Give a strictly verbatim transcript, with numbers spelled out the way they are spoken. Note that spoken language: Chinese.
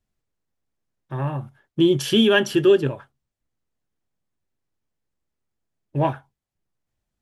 哦，你骑一般骑多久啊？哇，